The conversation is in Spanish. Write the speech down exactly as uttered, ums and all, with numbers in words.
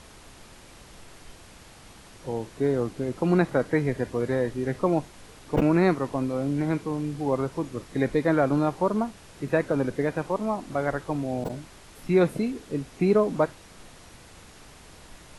Ok, ok. Es como una estrategia, se podría decir. Es como, como un ejemplo, cuando un ejemplo un jugador de fútbol, que le pega en la balón de una forma, y sabe que cuando le pega esa forma, va a agarrar como sí o sí, el tiro va.